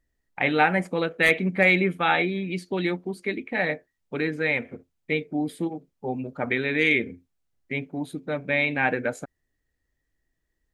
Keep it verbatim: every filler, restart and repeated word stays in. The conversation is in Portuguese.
Aí lá na escola técnica ele vai escolher o curso que ele quer. Por exemplo, tem curso como cabeleireiro, tem curso também na área da